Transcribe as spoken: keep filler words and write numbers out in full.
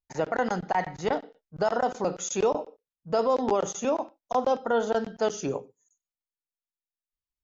d'aprenentatge, de reflexió, d'avaluació o de presentació.